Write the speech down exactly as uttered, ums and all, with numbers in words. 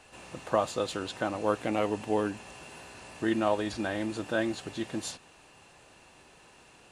the processor is kind of working overboard, reading all these names and things, but you can